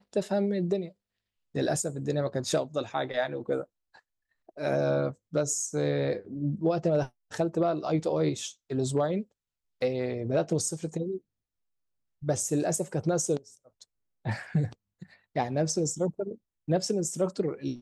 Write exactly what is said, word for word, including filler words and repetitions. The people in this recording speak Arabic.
تفهم الدنيا. للاسف الدنيا ما كانتش افضل حاجه يعني وكده. آه بس آه وقت ما دخلت بقى الاي تو اي الاسبوعين، آه بدات من الصفر تاني. بس للاسف كانت نفس الانستراكتور. يعني نفس الانستراكتور نفس الانستراكتور